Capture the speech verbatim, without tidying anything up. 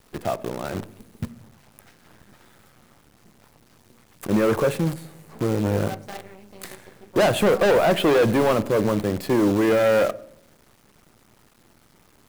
the top of the line. Any other questions? Where am I at? Yeah, sure. Oh, actually, I do want to plug one thing too. We are